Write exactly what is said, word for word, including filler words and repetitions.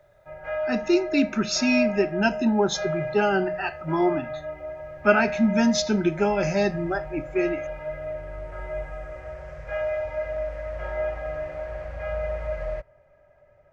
I think they perceived that nothing was to be done at the moment, but I convinced them to go ahead and let me finish.